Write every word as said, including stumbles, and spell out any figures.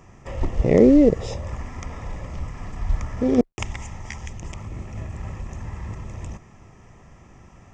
There he is.